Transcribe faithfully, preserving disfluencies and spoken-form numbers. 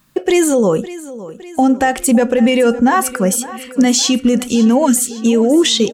Призлой. Он так тебя проберет насквозь, нащиплет и нос, и уши,